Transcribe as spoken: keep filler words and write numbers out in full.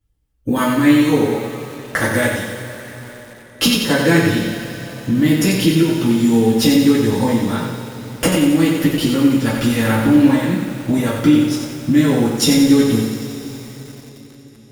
Wangmayo Kagadi. Ki Kagadi mete ki lupo yo chenjo Hoima ka ing'wec pi kilomita piero abung'wen wi abic me o chenjo